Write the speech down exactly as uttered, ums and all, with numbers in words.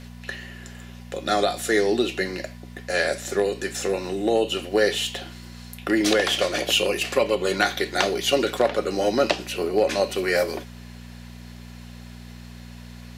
But now that field has been uh, thrown, they've thrown loads of waste, green waste on it, so it's probably knackered now. It's under crop at the moment, so we won't know till we have